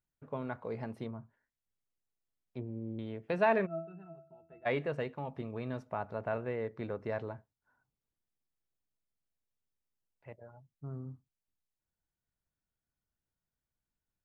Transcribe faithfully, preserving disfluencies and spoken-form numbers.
con una cobija encima. Y pues dale, nosotros éramos como pegaditos ahí como pingüinos para tratar de pilotearla. Pero, mm,